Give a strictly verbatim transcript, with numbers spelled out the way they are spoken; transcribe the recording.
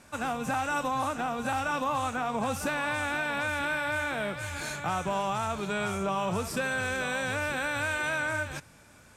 بانم زربانم زربانم حسین ابا عبدالله حسین